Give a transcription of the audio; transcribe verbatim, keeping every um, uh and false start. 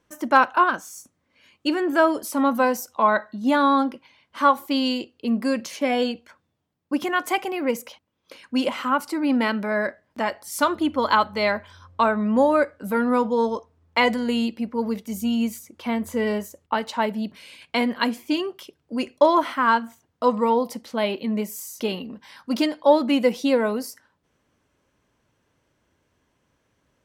just about us. Even though some of us are young, healthy, in good shape, we cannot take any risk. We have to remember that some people out there are more vulnerable, elderly, people with disease, cancers, H I V. And I think we all have a role to play in this game. We can all be the heroes